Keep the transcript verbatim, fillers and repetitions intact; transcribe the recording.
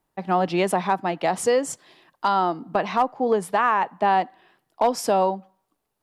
technology is. I have my guesses. Um, but how cool is that, that also